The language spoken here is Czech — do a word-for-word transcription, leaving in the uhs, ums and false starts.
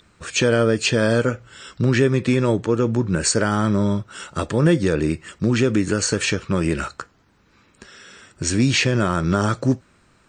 Včera večer může mít jinou podobu dnes ráno a po neděli může být zase všechno jinak. Zvýšená nákup